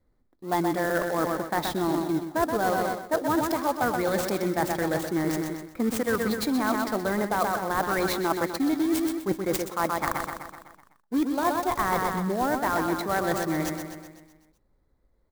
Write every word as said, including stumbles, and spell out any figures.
lender or professional in Pueblo that wants to help our real estate investor listeners, consider reaching out to learn about collaboration opportunities with this podcast. We'd love to add more value to our listeners